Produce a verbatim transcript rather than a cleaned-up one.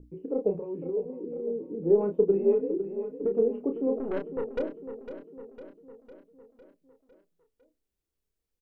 aqui para comprar o jogo e, e ver mais sobre ele. E depois a gente continua com o